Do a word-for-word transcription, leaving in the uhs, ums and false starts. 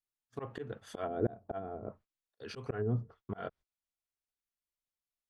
فترة كده، فلأ شكرًا يا ما